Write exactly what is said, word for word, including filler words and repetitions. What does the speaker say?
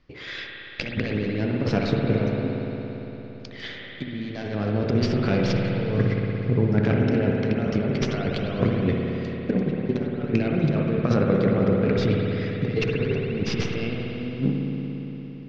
que preferían pasarse, pero y las demás motos tocarse por, por una carretera alternativa que estaba aquí horrible. Pero me arreglaron y ya puede pasar cualquier moto, pero sí, de hecho creo que existe